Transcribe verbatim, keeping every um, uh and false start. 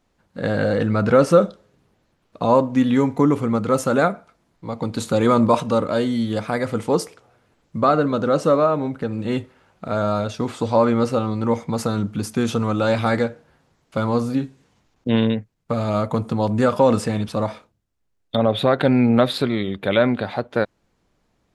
آه، المدرسة. اقضي اليوم كله في المدرسة لعب. ما كنتش تقريبا بحضر اي حاجة في الفصل. بعد المدرسة بقى ممكن ايه، آه، اشوف صحابي مثلا ونروح مثلا البلاي ستيشن ولا اي حاجة. فاهم قصدي؟ امم فكنت مقضيها خالص يعني بصراحة. انا بصراحه كان نفس الكلام، ك- حتى